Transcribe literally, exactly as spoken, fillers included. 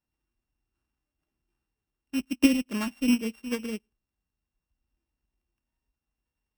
И теперь эта машина для чего, блядь?